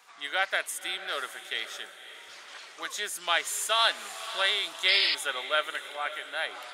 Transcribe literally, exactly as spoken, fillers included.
You got that Steam notification, which is my son playing games at eleven o'clock at night.